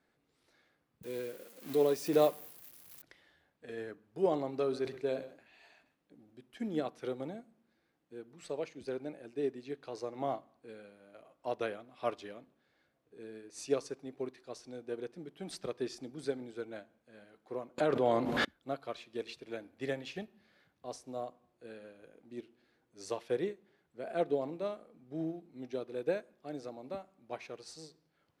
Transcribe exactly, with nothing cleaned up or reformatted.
E, dolayısıyla e, bu anlamda özellikle bütün yatırımını e, bu savaş üzerinden elde edeceği kazanma e, adayan, harcayan, e, siyasetini, politikasını, devletin bütün stratejisini bu zemin üzerine e, kuran Erdoğan'a karşı geliştirilen direnişin aslında e, bir zaferi ve Erdoğan'ın da bu mücadelede aynı zamanda başarısız